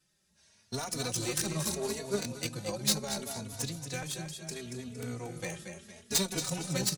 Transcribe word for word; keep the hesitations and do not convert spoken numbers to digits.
Laten we dat liggen, dan gooien we een economische waarde van drieduizend triljoen euro weg. Er zijn natuurlijk genoeg mensen